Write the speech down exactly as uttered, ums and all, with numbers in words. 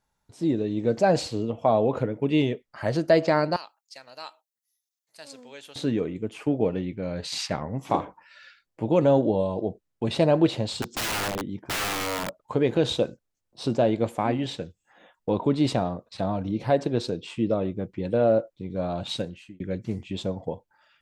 自己的一个暂时的话，我可能估计还是待加拿大，加拿大，暂时不会说是有一个出国的一个想法。不过呢，我我我现在目前是在一个魁北克省，是在一个法语省。我估计想想要离开这个省，去到一个别的这个省去一个定居生活。